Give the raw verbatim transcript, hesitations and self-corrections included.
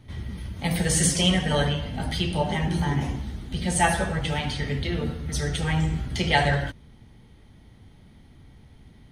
and for the sustainability of people and planet, because that's what we're joined here to do, is we're joined together